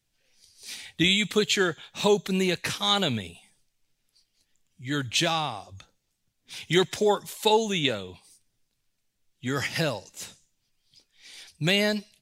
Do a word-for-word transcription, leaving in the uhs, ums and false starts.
Do you put your hope in the economy, your job, your portfolio, your health? Man,